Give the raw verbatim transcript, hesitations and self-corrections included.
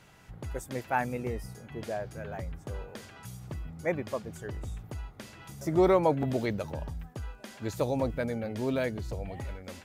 because my family is into that line. So, maybe public service. Siguro magbubukid ako. Gusto ko magtanim ng gulay, gusto ko magtanim ng